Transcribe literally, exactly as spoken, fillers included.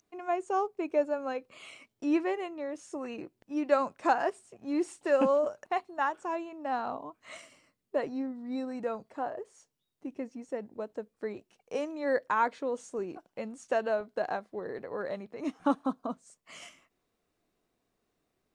to myself because I'm like, even in your sleep, you don't cuss. You still, and that's how you know that you really don't cuss, because you said what the freak in your actual sleep instead of the F word or anything else.